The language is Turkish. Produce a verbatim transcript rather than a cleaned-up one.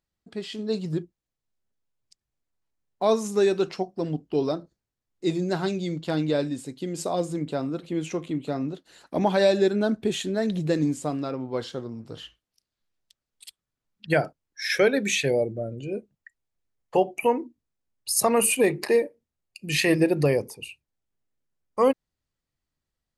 peşinde gidip azla ya da çokla mutlu olan, elinde hangi imkan geldiyse, kimisi az imkanlıdır, kimisi çok imkanlıdır, ama hayallerinden peşinden giden insanlar bu başarılıdır. Ya şöyle bir şey var bence. Toplum sana sürekli bir şeyleri dayatır.